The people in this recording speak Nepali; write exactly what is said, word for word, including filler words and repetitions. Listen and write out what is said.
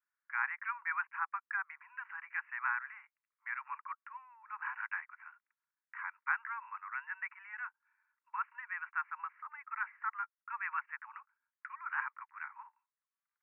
कार्यक्रम व्यवस्थापकका विभिन्न थरीका सेवाहरूले मेरो मनको ठूलो भार हटाएको छ। खानपान र मनोरञ्जनदेखि लिएर बस्ने व्यवस्थासम्म सबै कुरा सर्लक्क व्यवस्थित हुनु ठूलो राहतको कुरा हो।